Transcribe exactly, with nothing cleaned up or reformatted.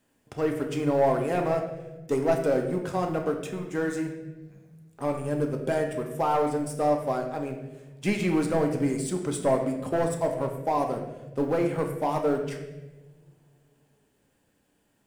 play for Gino Auriemma. They left a UConn number two jersey on the end of the bench with flowers and stuff. I, I mean, Gigi was going to be a superstar because of her father. The way her father... Tr-